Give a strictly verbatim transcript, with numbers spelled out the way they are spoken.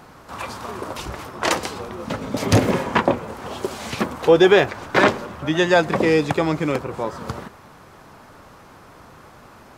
Oh Debe, digli agli altri che giochiamo anche noi per posto.